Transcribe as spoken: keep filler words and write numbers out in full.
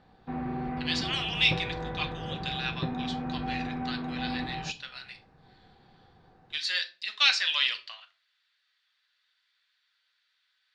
Ja me sanoo monikin, että kuka kuuntelee, vaikka olisi kaveri tai kuin läheinen ystävä, niin kyllä se jokaisella on jotain.